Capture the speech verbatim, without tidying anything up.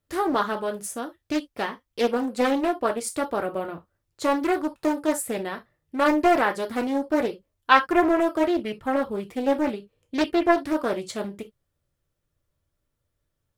ବୁଦ୍ଧ ମହାବଂଶ, ଟୀକା ଏବଂ ଜୈନ ପରିଷ୍ଟ ପରବଣ ଚନ୍ଦ୍ରଗୁପ୍ତଙ୍କ ସେନା ନନ୍ଦ ରାଜଧାନୀ ଉପରେ ଆକ୍ରମଣ କରି ବିଫଳ ହୋଇଥିଲେ ବୋଲି ଲିପିବଦ୍ଧ କରିଛନ୍ତି।